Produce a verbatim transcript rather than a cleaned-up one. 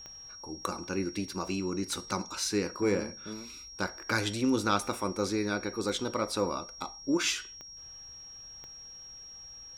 koukám tady do té tmavé vody, co tam asi jako je, mm. tak každému z nás ta fantazie nějak jako začne pracovat a už